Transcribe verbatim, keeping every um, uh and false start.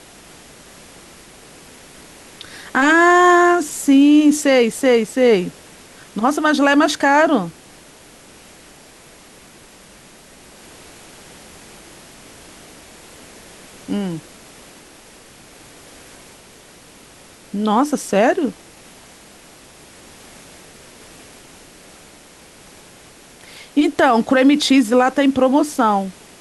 Ah, sim, sei, sei, sei. Nossa, mas lá é mais caro. Hum. Nossa, sério? Então, o cream cheese lá tá em promoção.